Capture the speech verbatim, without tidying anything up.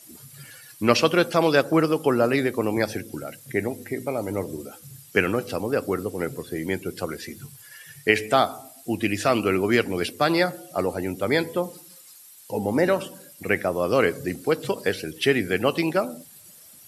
Nosotros estamos de acuerdo con la Ley de Economía Circular, que no quepa la menor duda, pero no estamos de acuerdo con el procedimiento establecido. Está utilizando el Gobierno de España a los ayuntamientos como meros recaudadores de impuestos, es el sheriff de Nottingham,